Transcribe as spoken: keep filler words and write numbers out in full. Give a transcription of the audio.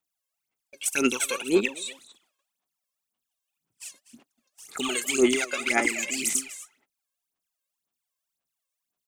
Aquí están dos tornillos. Como les digo, yo ya cambié el disco.